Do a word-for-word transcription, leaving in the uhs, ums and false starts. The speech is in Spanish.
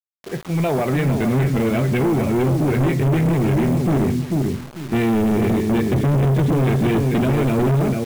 es como un aguardiente, ¿no? Pero de, de uva, de uva, es bien, es bien noble, bien puro, puro. Eh, es un proceso de destilado de la uva.